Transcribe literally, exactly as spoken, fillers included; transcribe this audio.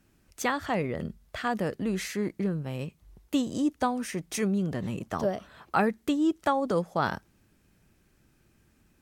加害人他的律师认为第一刀是致命的那一刀，对，而第一刀的话